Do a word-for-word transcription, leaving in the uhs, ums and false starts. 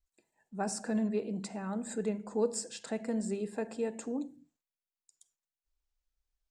Was können wir intern für den Kurzstreckenseeverkehr tun?